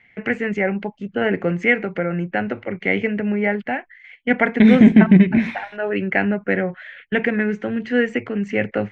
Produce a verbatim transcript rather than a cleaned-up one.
presenciar un poquito del concierto, pero ni tanto porque hay gente muy alta y aparte todos estaban cantando, brincando, pero lo que me gustó mucho de ese concierto